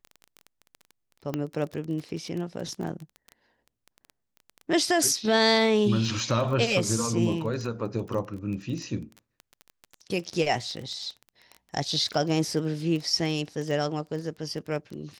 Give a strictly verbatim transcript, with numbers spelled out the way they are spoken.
Para o meu próprio benefício não faço nada. Mas está-se Pois. bem. Mas gostavas de É fazer alguma assim. coisa para teu próprio benefício? O que é que achas? Achas que alguém sobrevive sem fazer alguma coisa para o seu próprio